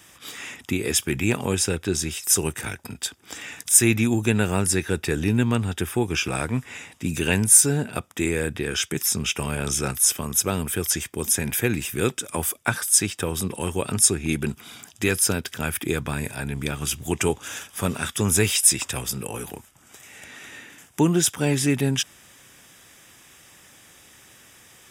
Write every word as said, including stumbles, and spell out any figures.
Die S P D äußerte sich zurückhaltend. C D U-Generalsekretär Linnemann hatte vorgeschlagen, die Grenze, ab der der Spitzensteuersatz von zweiundvierzig Prozent fällig wird, auf achtzigtausend Euro anzuheben. Derzeit greift er bei einem Jahresbrutto von achtundsechzigtausend Euro. Bundespräsident